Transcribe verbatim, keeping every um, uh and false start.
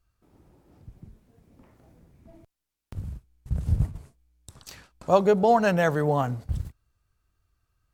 Well, good morning, everyone.